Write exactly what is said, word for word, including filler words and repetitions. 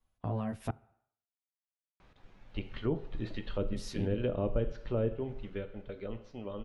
Die Kluft ist die traditionelle Arbeitskleidung, die während der ganzen Wanderung